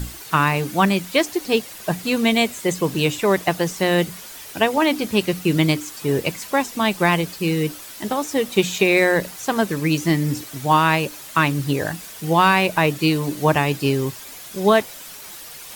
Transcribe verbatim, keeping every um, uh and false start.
I wanted just to take a few minutes. This will be a short episode, but I wanted to take a few minutes to express my gratitude and also to share some of the reasons why I'm here, why I do what I do, what